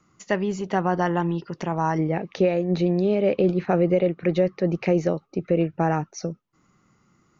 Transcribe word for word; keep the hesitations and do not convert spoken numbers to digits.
Questa visita va dall'amico Travaglia, che è ingegnere e gli fa vedere il progetto di Caisotti per il palazzo.